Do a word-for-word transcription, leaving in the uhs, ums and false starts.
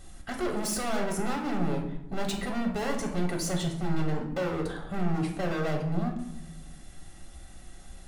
I thought you saw I was loving you, and that you couldn't bear to think of such a thing in an old, homely fellow like me.